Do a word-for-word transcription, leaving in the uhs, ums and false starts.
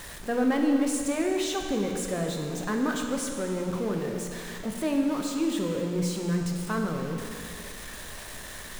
There were many mysterious shopping excursions and much whispering in corners, a thing not usual in this united family.